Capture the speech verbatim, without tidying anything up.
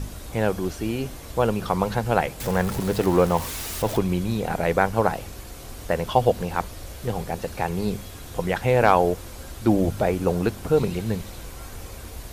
ให้เราดูซิว่าเรามีความมั่งคั่งเท่าไหร่ตรงนั้นคุณก็จะรู้แล้วเนาะว่าคุณมีหนี้อะไรบ้างเท่าไหร่แต่ในข้อหกนี่ครับเรื่องของการจัดการหนี้ผมอยากให้เราดูไปลงลึกเพิ่มอีกนิดนึง